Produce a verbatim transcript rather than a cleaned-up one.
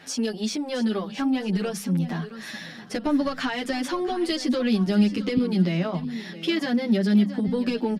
징역 이십 년으로 형량이 늘었습니다. 재판부가 가해자의 성범죄 시도를 인정했기 때문인데요. 피해자는 여전히 보복의 공포